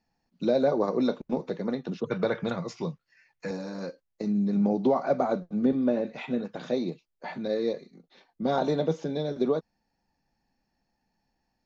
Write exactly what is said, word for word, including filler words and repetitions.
لا لا، وهقول لك نقطة كمان انت مش واخد بالك منها اصلا. آه ان الموضوع ابعد مما احنا نتخيل. احنا ما علينا بس اننا دلوقتي